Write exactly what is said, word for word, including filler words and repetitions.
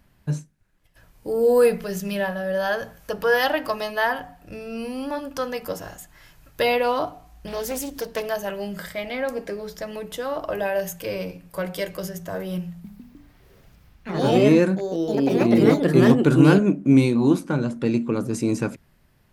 Pues, Uy, pues mira, la verdad, te podría recomendar un montón de cosas, pero no sé si tú tengas algún género que te guste mucho o la verdad es que cualquier cosa está bien. A a ver, ver, eh, en lo personal, en lo personal, en lo me, personal me gustan las películas de ciencia ficción.